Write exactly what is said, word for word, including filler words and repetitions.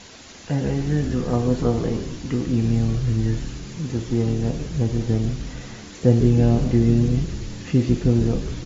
I rather do hours of like do email and just just be like that rather than standing out doing physical jobs.